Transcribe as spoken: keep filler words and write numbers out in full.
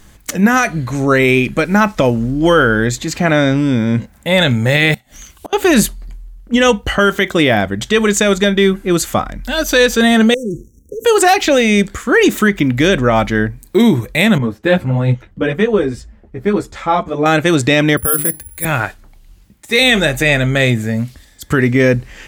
not great, but not the worst. Just kind of mm. anime. What if it's, you know, perfectly average? Did what it said it was gonna do. It was fine. I'd say it's an anime. If it was actually pretty freaking good, Roger. Ooh, animals definitely. But if it was, if it was top of the line, if it was damn near perfect, God damn, that's amazing. It's pretty good.